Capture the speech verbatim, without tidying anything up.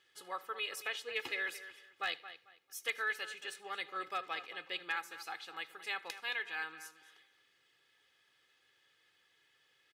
work for me, especially if there's like stickers that you just want to group up like in a big massive section. Like for example, Planner Gems.